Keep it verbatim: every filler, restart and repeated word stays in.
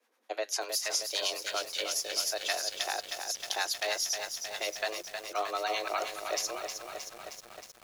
Inhibit some cysteine proteases such as caspase, papain, bromelain, or ficin.